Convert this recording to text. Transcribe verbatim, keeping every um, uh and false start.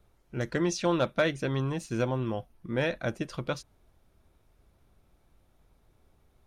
La commission n'a pas examiné ces amendements, mais, à titre personnel,